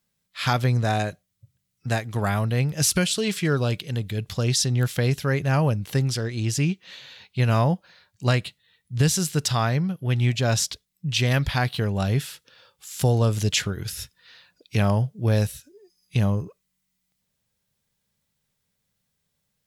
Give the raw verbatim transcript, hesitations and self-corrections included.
having that that grounding, especially if you're like in a good place in your faith right now and things are easy, you know, like this is the time when you just jam pack your life full of the truth, you know, with, you know,